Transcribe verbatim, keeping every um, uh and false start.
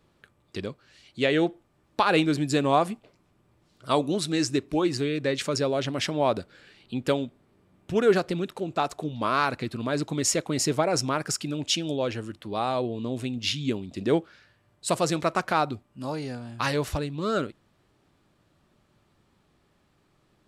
Entendeu? E aí eu parei em dois mil e dezenove. Alguns meses depois veio a ideia de fazer a loja Marcha Moda. Então, por eu já ter muito contato com marca e tudo mais, eu comecei a conhecer várias marcas que não tinham loja virtual ou não vendiam, entendeu? Só faziam para atacado. Noia, aí eu falei, mano...